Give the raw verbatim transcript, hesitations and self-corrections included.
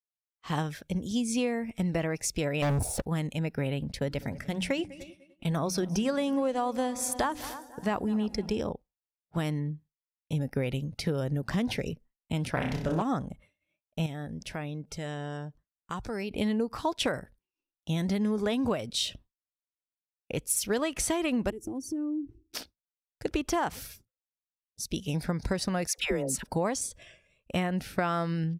have an easier and better experience when immigrating to a different country, and also dealing with all the stuff that we need to deal when immigrating to a new country and trying to belong and trying to operate in a new culture and a new language. It's really exciting, but it's also could be tough. Speaking from personal experience, of course, and from